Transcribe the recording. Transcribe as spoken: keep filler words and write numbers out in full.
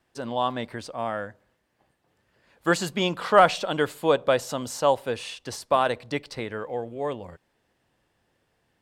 and lawmakers are, versus being crushed underfoot by some selfish, despotic dictator or warlord.